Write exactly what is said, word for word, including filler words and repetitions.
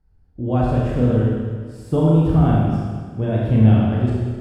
watched that trailer so many times when I came out. I just